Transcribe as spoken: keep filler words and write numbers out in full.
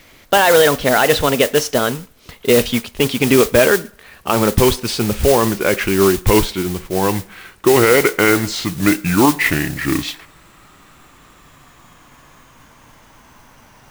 But I really don't care. I just want to get this done. If you think you can do it better, I'm going to post this in the forum. It's actually already posted in the forum. Go ahead and submit your changes.